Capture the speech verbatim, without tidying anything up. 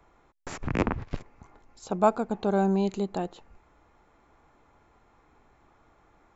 собака которая умеет летать